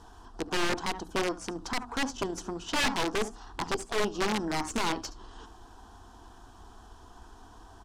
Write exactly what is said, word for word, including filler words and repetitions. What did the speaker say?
The board had to field some tough questions from shareholders at its A G M last night.